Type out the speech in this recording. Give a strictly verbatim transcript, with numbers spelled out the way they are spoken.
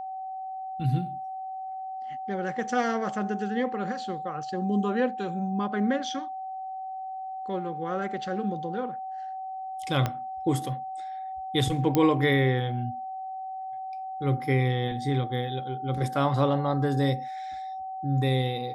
Ujú. La verdad es que está bastante entretenido, pero es eso, al ser un mundo abierto, es un mapa inmenso, con lo cual hay que echarle un montón de horas. Claro, justo. Y es un poco lo que, lo que, sí, lo que, lo, lo que estábamos hablando antes de, de